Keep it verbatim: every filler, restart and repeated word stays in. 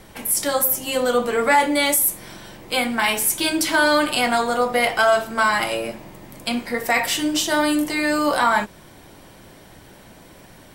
I can still see a little bit of redness in my skin tone and a little bit of my imperfection showing through. Um,